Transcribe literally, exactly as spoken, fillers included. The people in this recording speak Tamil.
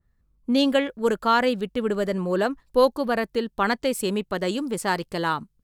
நீங்கள் ஒரு காரை விட்டுவிடுவதன் மூலம் போக்குவரத்தில் பணத்தை சேமிப்பதையும் விசாரிக்கலாம்.